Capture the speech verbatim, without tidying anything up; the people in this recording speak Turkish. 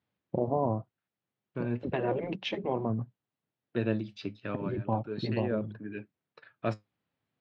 Oha. Evet. Fenerli mi gidecek normal mi? Bedelli gidecek ya o İyi bak, ayarladığı iyi şey bak. yaptı bir de.